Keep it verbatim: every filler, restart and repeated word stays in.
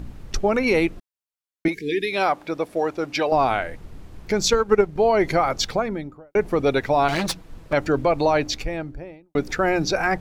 twenty-eight week leading up to the fourth of July. Conservative boycotts claiming credit for the declines after Bud Light's campaign with trans activists